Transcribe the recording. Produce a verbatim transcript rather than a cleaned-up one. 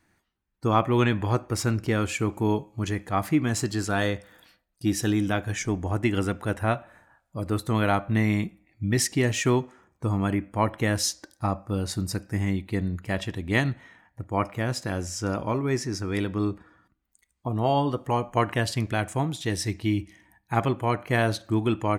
تو آپ لوگوں نے بہت پسند کیا اس شو کو، مجھے کافی میسیجز آئے کہ سلیل دا کا شو بہت ہی غضب کا تھا۔ اور دوستوں اگر آپ نے مس کیا شو تو ہماری پوڈ کاسٹ آپ سن سکتے ہیں، you can catch it again. The pod cost as always is available on all the pod casting platforms جیسے کہ apple pod cost, Google pod